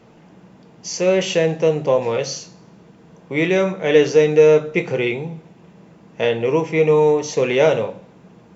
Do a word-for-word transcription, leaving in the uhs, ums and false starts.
Sir Shenton Thomas, William Alexander Pickering, and Rufino Soliano.